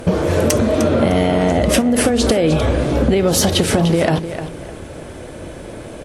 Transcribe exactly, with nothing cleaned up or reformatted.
Uh, from the first day, they were such a friendly atmosphere.